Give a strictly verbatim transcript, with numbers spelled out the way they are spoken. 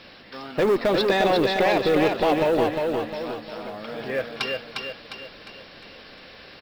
Hey, we come stand on the straps and we'll pop over. Yeah, yeah.